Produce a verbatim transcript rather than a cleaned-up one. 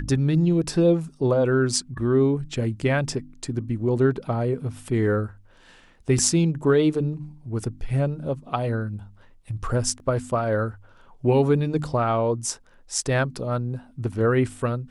Diminutive letters grew gigantic to the bewildered eye of fear. They seemed graven with a pen of iron, impressed by fire, woven in the clouds, stamped on the very front